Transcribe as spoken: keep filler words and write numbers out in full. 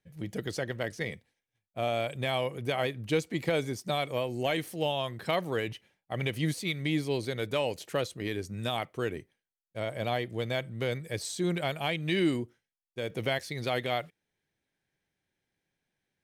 if we took a second vaccine. Uh, now, I, just because it's not a lifelong coverage, I mean, if you've seen measles in adults, trust me, it is not pretty. Uh, and I, when that, when, as soon, and I knew that the vaccines I got